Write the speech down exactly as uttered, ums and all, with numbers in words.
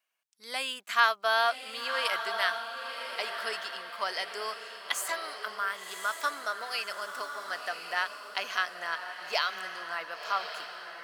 ꯂꯩ ꯊꯥꯕ ꯃꯤꯑꯣꯏ ꯑꯗꯨꯅ ꯑꯩꯈꯣꯏꯒꯤ ꯏꯪꯈꯣꯜ ꯑꯗꯨ ꯑꯁꯪ ꯑꯃꯥꯟꯒꯤ ꯃꯐꯝ ꯑꯃ ꯑꯣꯏꯅ ꯑꯣꯟꯊꯣꯛꯄ ꯃꯇꯝꯗ ꯑꯩꯍꯥꯛꯅ ꯌꯥꯝꯅ ꯅꯨꯡꯉꯥꯏꯕ ꯐꯥꯎꯈꯤ꯫